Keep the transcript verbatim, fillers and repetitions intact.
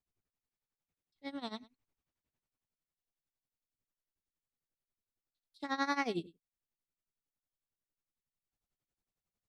ใช่ไหมใช่